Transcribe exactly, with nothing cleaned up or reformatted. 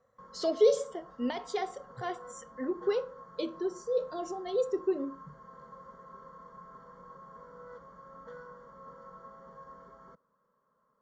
Son fils, Matthias Prats Luque, est aussi un journaliste connu.